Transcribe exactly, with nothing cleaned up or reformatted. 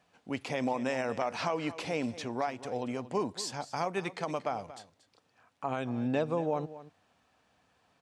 we came on air about how you came to write all your books. How, how did it come about? I never want